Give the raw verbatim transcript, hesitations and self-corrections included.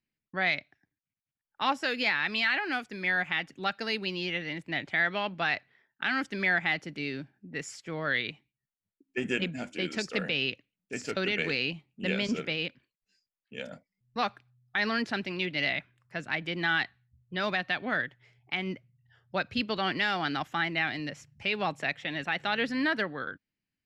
Right. Also, yeah, I mean, I don't know if the Mirror had to luckily, we needed an Isn't That Terrible, but I don't know if the Mirror had to do this story. They didn't They have to they do the took the story. bait. They took So the did bait. we. The Yeah, Minge so bait. yeah. Look, I learned something new today because I did not know about that word. And what people don't know, and they'll find out in this paywalled section, is I thought there's another word